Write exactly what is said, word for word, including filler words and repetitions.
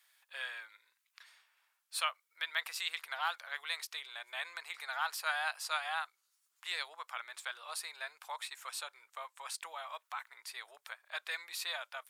Øh, så, men man kan sige helt generelt, at reguleringsdelen er den anden, men helt generelt så er, så er bliver Europaparlamentsvalget også en eller anden proxy for sådan, hvor, hvor stor er opbakningen til Europa. At dem, vi ser, der